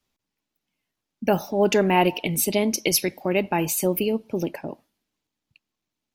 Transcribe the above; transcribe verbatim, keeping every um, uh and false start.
The whole dramatic incident is recorded by Silvio Pellico.